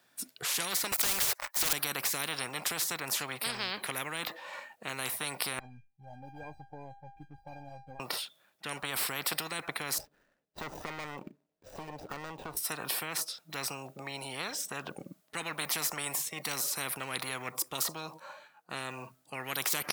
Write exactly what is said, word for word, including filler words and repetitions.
show some things so they get excited and interested, and so we can mm-hmm. collaborate. And I think um, yeah, maybe also for, for people starting out, don't don't be afraid to do that, because just someone seems uninterested at first doesn't mean he is. That probably just means he does have no idea what's possible, um, or what exactly